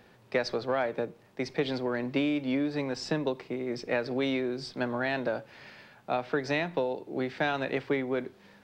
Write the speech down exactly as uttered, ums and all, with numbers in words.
guess was right, that these pigeons were indeed using the symbol keys as we use memoranda. Uh, for example, we found that if we would